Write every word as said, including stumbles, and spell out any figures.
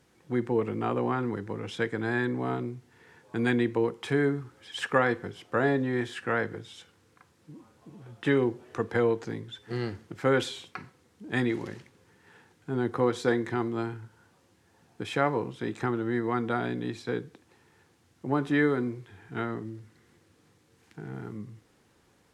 We bought another one, we bought a second-hand one, and then he bought two scrapers, brand new scrapers, dual propelled things. Mm. The first, anyway. And of course then come the, the shovels. He came to me one day and he said, I want you and um, um,